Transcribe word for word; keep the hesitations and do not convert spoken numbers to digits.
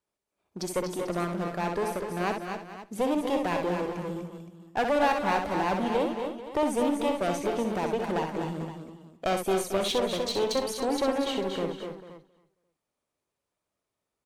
جسم کی تمام حرکات و سکنات ذہن کے تابع ہوتی ہیں۔ اگر آپ ہاتھ ہلا بھی لیں تو ذہن کے فیصلے کے مطابق ہلاتے ہیں۔ ایسے اسپیشل بچے جب اسکول جانا شروع کرتے